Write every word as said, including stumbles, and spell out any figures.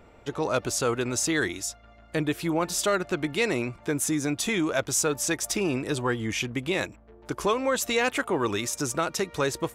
episode in the series. And if you want to start at the beginning, then Season two, Episode sixteen is where you should begin. The Clone Wars theatrical release does not take place before